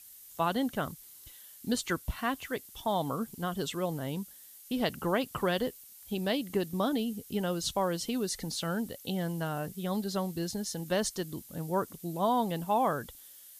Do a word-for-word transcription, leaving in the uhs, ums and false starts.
Odd income. Mister Patrick Palmer, not his real name, he had great credit. He made good money, you know, as far as he was concerned, and uh, he owned his own business, invested and worked long and hard